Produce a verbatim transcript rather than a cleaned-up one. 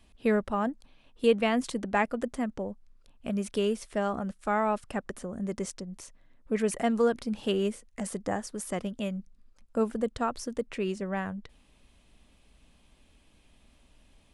Hereupon, he advanced to the back of the temple, and his gaze fell on the far-off capital in the distance, which was enveloped in haze as the dusk was setting in, over the tops of the trees around.